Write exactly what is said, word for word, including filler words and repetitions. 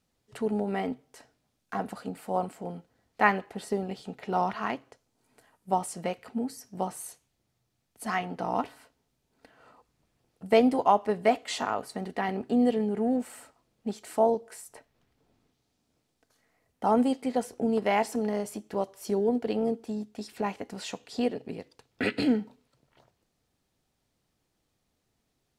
Naturmoment einfach in Form von deiner persönlichen Klarheit, was weg muss, was sein darf. Wenn du aber wegschaust, wenn du deinem inneren Ruf nicht folgst, dann wird dir das Universum eine Situation bringen, die dich vielleicht etwas schockieren wird.